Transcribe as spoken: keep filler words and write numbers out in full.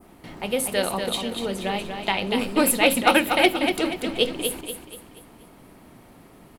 I guess the opportunity was right, timing was right, all fell into place.